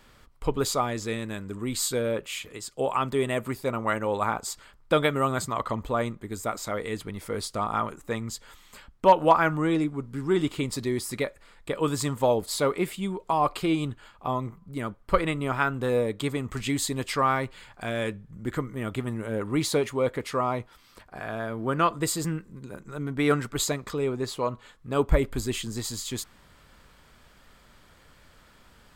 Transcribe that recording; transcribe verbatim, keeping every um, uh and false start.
publicizing and the research. It's all, I'm doing everything. I'm wearing all the hats. Don't get me wrong, that's not a complaint, because that's how it is when you first start out with things. But what I'm really would be really keen to do is to get get others involved. So if you are keen on, you know, putting in your hand, uh, giving producing a try, uh, become, you know, giving uh, research work a try. Uh, we're not. This isn't. Let me be one hundred percent clear with this one. No paid positions. This is just